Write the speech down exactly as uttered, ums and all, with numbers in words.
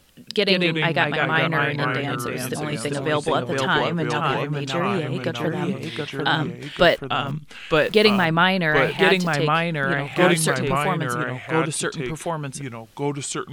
Getting, Getting I got my I got minor got in dance. It was the only thing available at the time, and now they have a major. Yay, good for them. Um, but um, but getting my minor, I had to take, you know, go to certain performance, you know, go to certain performance, you know, go to certain